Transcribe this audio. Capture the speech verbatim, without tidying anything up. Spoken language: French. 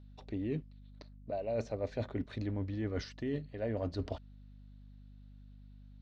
pour payer, bah là, ça va faire que le prix de l'immobilier va chuter et là, il y aura des opportunités.